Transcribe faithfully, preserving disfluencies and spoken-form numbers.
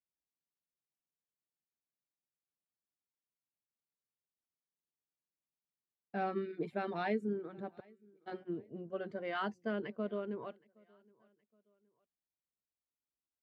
Ähm, ich war am Reisen und habe dann ein Volontariat da in Ecuador in dem Ort